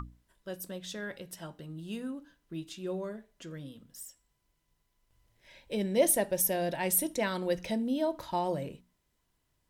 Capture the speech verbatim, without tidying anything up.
Let's make sure it's helping you reach your dreams. In this episode, I sit down with Camille Cawley.